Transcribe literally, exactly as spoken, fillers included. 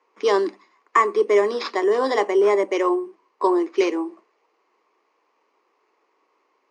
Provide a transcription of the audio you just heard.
Font, antiperonista luego de la pelea de Perón con el clero.